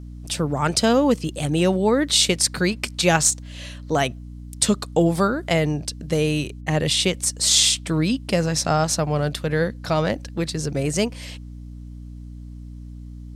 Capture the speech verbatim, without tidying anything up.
Toronto with the Emmy Awards, Schitt's Creek just like took over and they had a Schitt's streak, as I saw someone on Twitter comment, which is amazing.